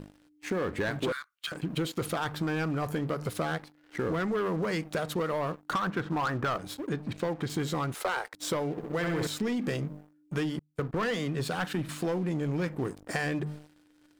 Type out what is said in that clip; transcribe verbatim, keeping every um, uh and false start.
Sure, Jack. Just the facts, ma'am, nothing but the facts. Sure. When we're awake, that's what our conscious mind does. It focuses on facts. So when we're sleeping, the, the brain is actually floating in liquid. And